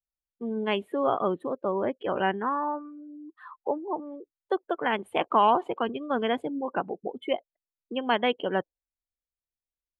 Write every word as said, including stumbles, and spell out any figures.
Ừm, ngày xưa ở chỗ tớ ấy, kiểu là, nó cũng không tức tức là sẽ có sẽ có những người người ta sẽ mua cả một bộ truyện, nhưng mà đây, kiểu là